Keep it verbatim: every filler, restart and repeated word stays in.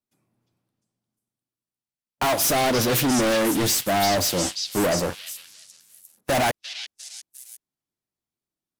outside as if you married your spouse or whoever, that I